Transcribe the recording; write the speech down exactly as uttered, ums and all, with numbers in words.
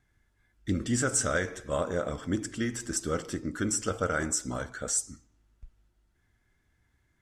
In dieser Zeit war er auch Mitglied des dortigen Künstlervereins Malkasten.